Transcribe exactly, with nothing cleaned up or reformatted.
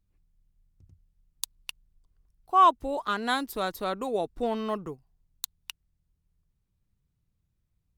Kɔɔpoo anaa ntoatoado wɔ pon no do.